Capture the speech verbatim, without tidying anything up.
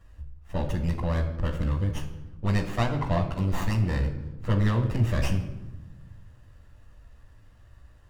faltered Nikolai Parfenovich, when at five o'clock on the same day, from your own confession,